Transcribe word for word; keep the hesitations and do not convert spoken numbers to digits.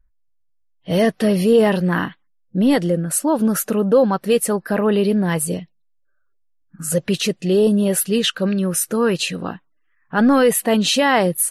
«Это верно», — медленно, словно с трудом ответил король Иренази. «Запечатление слишком неустойчиво. Оно истончается,